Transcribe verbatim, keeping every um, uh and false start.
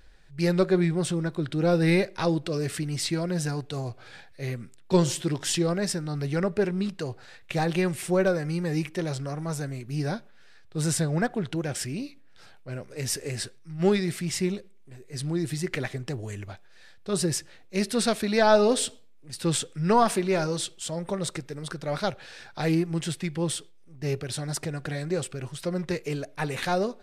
viendo que vivimos en una cultura de autodefiniciones, de autoconstrucciones, eh, en donde yo no permito que alguien fuera de mí me dicte las normas de mi vida. Entonces, en una cultura así, bueno, es, es muy difícil, es muy difícil que la gente vuelva. Entonces, estos afiliados, estos no afiliados, son con los que tenemos que trabajar. Hay muchos tipos de personas que no creen en Dios, pero justamente el alejado